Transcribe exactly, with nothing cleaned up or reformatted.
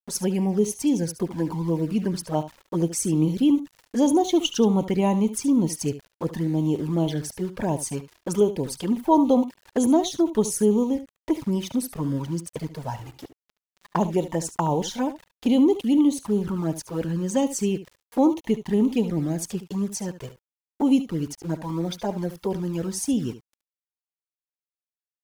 У своєму листі заступник голови відомства Олексій Мігрін зазначив, що матеріальні цінності, отримані в межах співпраці з Литовським фондом, значно посилили технічну спроможність рятувальників. Альгірдас Аушра, керівник Вільнюської громадської організації «Фонд підтримки громадських ініціатив», у відповідь на повномасштабне вторгнення Росії